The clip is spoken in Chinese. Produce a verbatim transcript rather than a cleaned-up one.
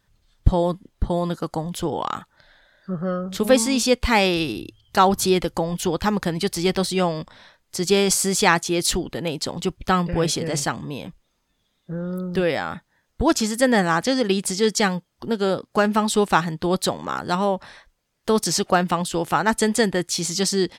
po po 那个工作啊，嗯哼，除非是一些太高阶的工作，他们可能就直接都是用直接私下接触的那种，就当然不会写在上面。嗯，对啊。不过其实真的啦，就是离职就是这样，那个官方说法很多种嘛，然后都只是官方说法，那真正的其实就是